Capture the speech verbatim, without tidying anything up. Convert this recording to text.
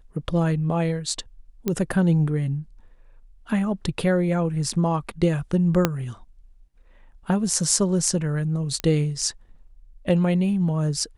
replied Myers, with a cunning grin. "I helped to carry out his mock death and burial. I was a solicitor in those days, and my name was